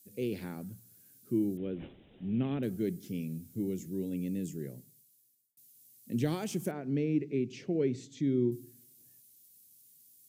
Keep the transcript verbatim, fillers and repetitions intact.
Ahab, who was not a good king who was ruling in Israel. And Jehoshaphat made a choice to